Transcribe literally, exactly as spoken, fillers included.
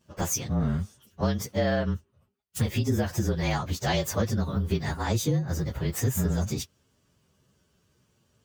passieren. Mhm. Und ähm, der Fiete sagte so, naja, ob ich da jetzt heute noch irgendwen erreiche, also der Polizist, mhm. sagte ich,